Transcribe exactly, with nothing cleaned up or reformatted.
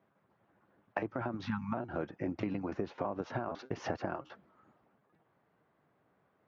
Abraham's young manhood in dealing with his father's house is set out.